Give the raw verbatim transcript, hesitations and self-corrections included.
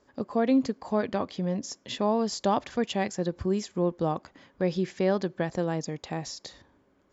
According to court documents, Shaw was stopped for checks at a police roadblock where he failed a breathalyzer test.